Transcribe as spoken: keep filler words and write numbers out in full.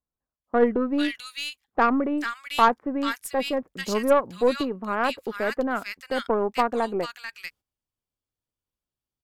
हळडुवी, तांबडी, पाचवी तशेंच धव्यो बोटी व्हाळांत उफेतना ते पळोवपाक लागले.